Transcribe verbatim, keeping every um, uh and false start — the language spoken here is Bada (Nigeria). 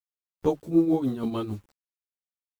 Toku wo inyamanu.